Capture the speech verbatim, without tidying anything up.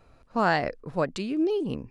Why, what do you mean?